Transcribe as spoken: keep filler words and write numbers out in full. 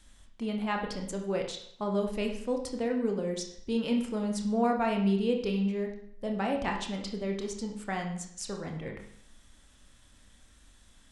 the inhabitants of which, although faithful to their rulers, being influenced more by immediate danger than by attachment to their distant friends, surrendered.